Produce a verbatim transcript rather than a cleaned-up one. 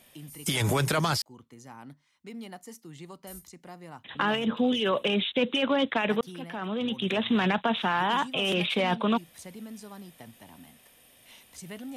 Y encuentra más. A ver, Julio, este pliego de cargos que acabamos de emitir la semana pasada eh, se da con...